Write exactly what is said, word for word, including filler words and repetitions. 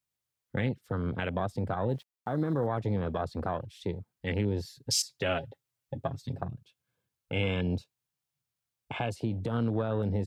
right? From out of Boston College. I remember watching him at Boston College too. And he was a stud at Boston College. And has he done well in his